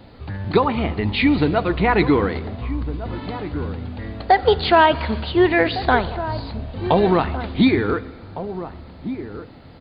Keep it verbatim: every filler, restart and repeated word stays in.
Go ahead and choose another category. Choose another category. Let me try computer science. All right, here. All right, here.